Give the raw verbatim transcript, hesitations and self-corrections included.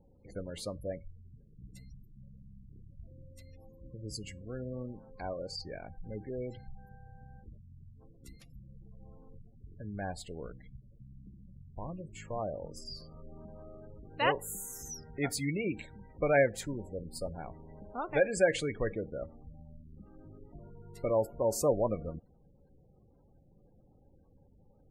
them or something. Visage Rune, Alice, yeah, no good. And Masterwork. Bond of Trials. That's... Well, it's unique, but I have two of them somehow. Okay. That is actually quite good, though. But I'll, I'll sell one of them.